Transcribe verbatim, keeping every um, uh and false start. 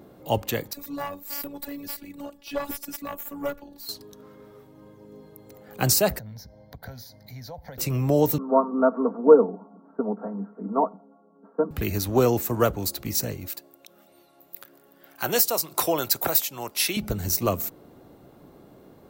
object of love simultaneously, not just as love for rebels. And second, because he's operating more than one level of will simultaneously, not simply his will for rebels to be saved. And this doesn't call into question or cheapen his love.